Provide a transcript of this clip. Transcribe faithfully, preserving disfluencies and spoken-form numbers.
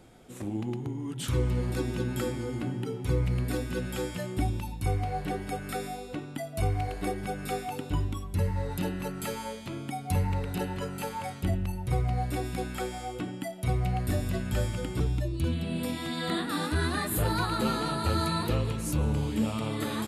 付出。